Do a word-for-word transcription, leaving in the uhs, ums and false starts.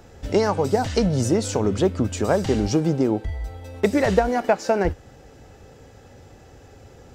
et un regard aiguisé sur l'objet culturel qu'est le jeu vidéo. Et puis la dernière personne à